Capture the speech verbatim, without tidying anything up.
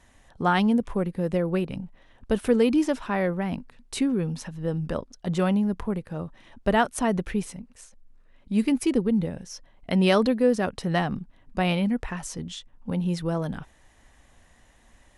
lying in the portico there waiting, but for ladies of higher rank, two rooms have been built adjoining the portico, but outside the precincts. You can see the windows, and the elder goes out to them by an inner passage when he's well enough.